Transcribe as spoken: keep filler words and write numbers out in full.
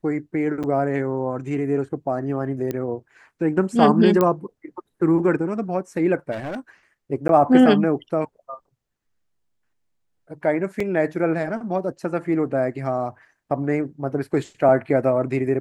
कोई पेड़ उगा रहे हो और धीरे धीरे उसको पानी वानी दे रहे हो, तो एकदम हम्म। सामने हम्म। जब आप शुरू करते हो ना तो बहुत सही लगता है है ना, एकदम आपके हम्म। सामने उगता हुआ, काइंड ऑफ फील नेचुरल है ना, बहुत अच्छा सा फील होता है कि हाँ हमने मतलब इसको स्टार्ट किया था और धीरे धीरे